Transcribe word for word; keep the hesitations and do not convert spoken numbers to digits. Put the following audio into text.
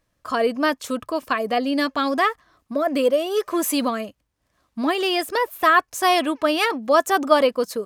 खरिदमा छुटको फाइदा लिन पाउँदा म धेरै खुसी भएँ। मैले यसमा सात सय रुपैयाँ बचत गरेको छु!